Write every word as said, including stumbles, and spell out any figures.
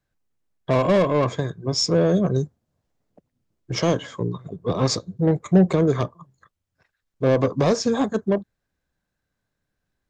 اه اه اه فاهم، بس آه يعني مش عارف والله، بس ممكن ممكن عندي حق. ب- ب- بحس في حاجات